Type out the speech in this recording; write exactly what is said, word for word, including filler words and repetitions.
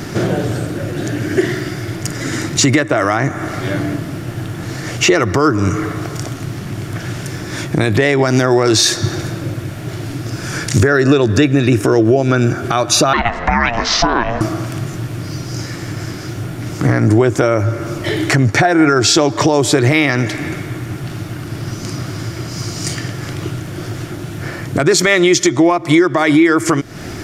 So you get that, right? Yeah. She had a burden. In a day when there was very little dignity for a woman outside of bearing a son, and with a competitor so close at hand. Now, this man used to go up year by year from